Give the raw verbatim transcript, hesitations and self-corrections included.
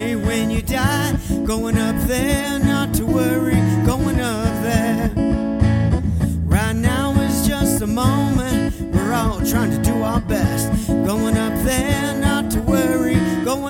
When you die, going up there, not to worry, going up there. Right now is just a moment, we're all trying to do our best. Going up there, not to worry, going